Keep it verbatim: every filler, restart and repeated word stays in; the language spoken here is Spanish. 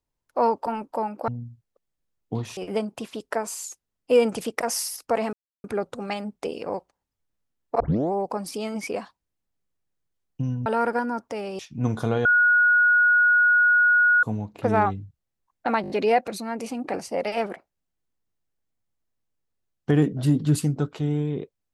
¿O con, con cuál Mm, ush, identificas, identificas, por ejemplo, tu mente o, o conciencia? mm, ¿Cuál órgano te... nunca lo había como Pues la, que... la mayoría de personas dicen que el cerebro. Pero yo, yo siento que